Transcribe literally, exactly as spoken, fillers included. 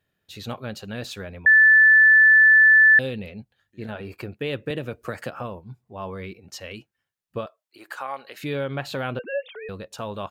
she's not going to nursery anymore. Learning, you yeah. know, you can be a bit of a prick at home while we're eating tea, but you can't, if you mess around at nursery, you'll get told off